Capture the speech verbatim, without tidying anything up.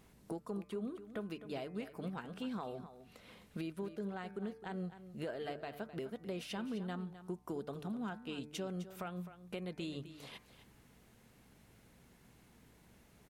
của công chúng trong việc giải quyết khủng hoảng khí hậu. Vị vua tương lai của nước Anh gợi lại bài phát biểu cách đây sáu mươi năm của cựu Tổng thống Hoa Kỳ John Frank Kennedy.